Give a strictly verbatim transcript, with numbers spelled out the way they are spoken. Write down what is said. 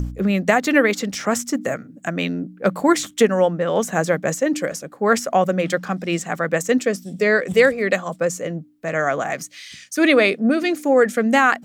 I mean, that generation trusted them. I mean, of course, General Mills has our best interests. Of course, all the major companies have our best interests. They're they're here to help us and better our lives. So anyway, moving forward from that,